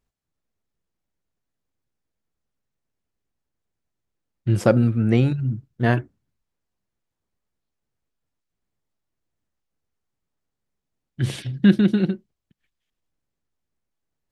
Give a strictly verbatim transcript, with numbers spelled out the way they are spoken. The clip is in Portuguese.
Não sabe nem, né?